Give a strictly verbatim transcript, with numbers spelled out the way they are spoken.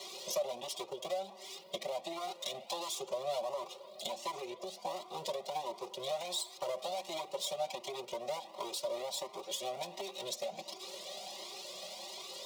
hacer la industria cultural y creativa en toda su cadena de valor y hacer de Guipúzcoa un territorio de oportunidades para toda aquella persona que quiere emprender o desarrollarse profesionalmente en este ámbito.